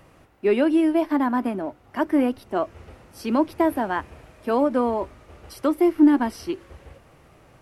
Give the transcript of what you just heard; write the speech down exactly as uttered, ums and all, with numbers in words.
代々木上原までの各駅と下北沢、経堂、千歳船橋、